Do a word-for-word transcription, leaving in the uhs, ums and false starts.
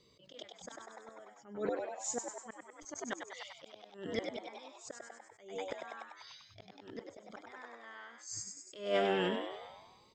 que el asado, las hamburguesas, no, eh, las milanesas, ahí está, eh, las empanadas, eh,